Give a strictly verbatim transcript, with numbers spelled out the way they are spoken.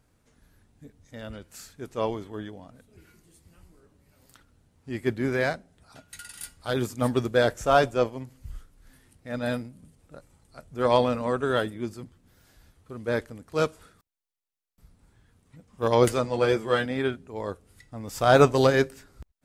and it's it's always where you want it. You could do that. I just number the back sides of them, and then they're all in order. I use them, put them back in the clip. They're always on the lathe where I need it, or on the side of the lathe.